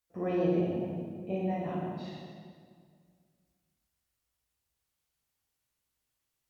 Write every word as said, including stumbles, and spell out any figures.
breathing in and out.